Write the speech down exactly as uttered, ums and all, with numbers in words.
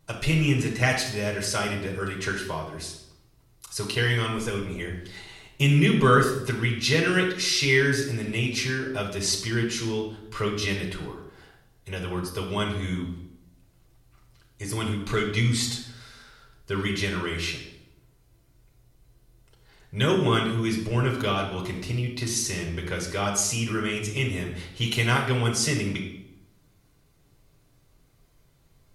opinions attached to that are cited to early church fathers. So carrying on with Odin here. In new birth, the regenerate shares in the nature of the spiritual progenitor. In other words, the one who is the one who produced the regeneration. No one who is born of God will continue to sin because God's seed remains in him. He cannot go on sinning